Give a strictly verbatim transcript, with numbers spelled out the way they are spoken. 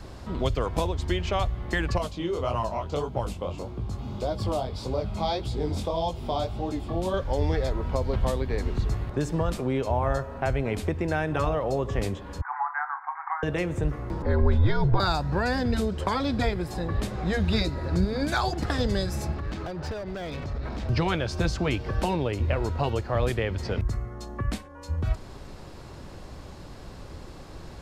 With the Republic Speed Shop, here to talk to you about our October parts special. That's right, select pipes installed five forty-four only at Republic Harley-Davidson. This month we are having a fifty-nine dollar oil change. Come on down to Republic Harley-Davidson. And when you buy a brand new Harley-Davidson, you get no payments until May. Join us this week only at Republic Harley-Davidson.